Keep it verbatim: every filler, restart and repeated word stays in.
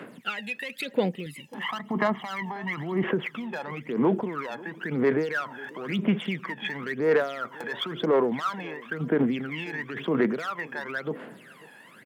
Adică ce concluzii? S-ar putea să aibă nevoie să schimbe anumite lucruri, atât în vederea politicii, cât și în vederea resurselor umane. Sunt învinuiri destul de grave care le aduc